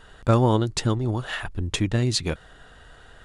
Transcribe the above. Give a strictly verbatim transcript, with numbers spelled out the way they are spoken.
Go on and tell me what happened two days ago.